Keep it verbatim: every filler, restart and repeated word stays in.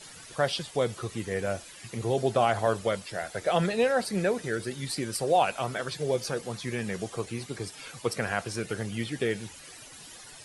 precious web cookie data, and global diehard web traffic. Um, an interesting note here is that you see this a lot. Um, every single website wants you to enable cookies because what's going to happen is that they're going to use your data